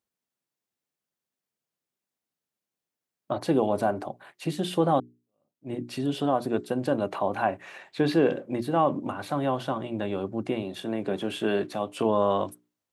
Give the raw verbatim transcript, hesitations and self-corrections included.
啊，这个我赞同。其实说到你其实说到这个真正的淘汰，就是你知道马上要上映的有一部电影是那个就是叫做